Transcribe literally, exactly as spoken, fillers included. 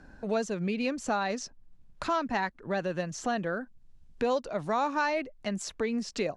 was of medium size, compact rather than slender, built of rawhide and spring steel.